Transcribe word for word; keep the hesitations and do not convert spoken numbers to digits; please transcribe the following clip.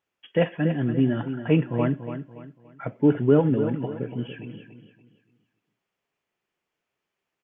Stephen and Lena Einhorn are both well known authors in Sweden.